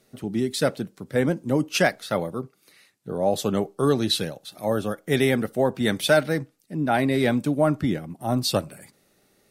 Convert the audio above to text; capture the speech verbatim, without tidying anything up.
will be accepted for payment. No checks, however. There are also no early sales. Hours are eight a.m. to four p.m. Saturday and nine a.m. to one p.m. on Sunday.